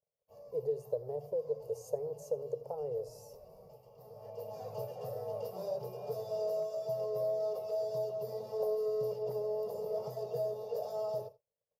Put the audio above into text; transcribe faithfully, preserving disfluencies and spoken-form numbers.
It is the method of the saints and the pious.